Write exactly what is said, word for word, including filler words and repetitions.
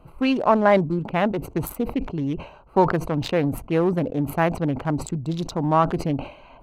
free online bootcamp. It's specifically focused on sharing skills and insights when it comes to digital marketing.